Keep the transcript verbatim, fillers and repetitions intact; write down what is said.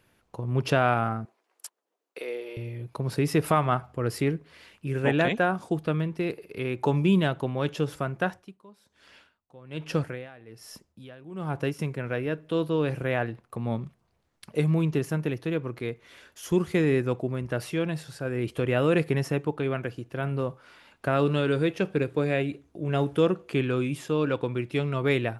con mucha, eh, ¿cómo se dice? Fama, por decir, y Ok, relata justamente, eh, combina como hechos fantásticos con hechos reales. Y algunos hasta dicen que en realidad todo es real, como es muy interesante la historia porque surge de documentaciones, o sea, de historiadores que en esa época iban registrando cada uno de los hechos, pero después hay un autor que lo hizo, lo convirtió en novela.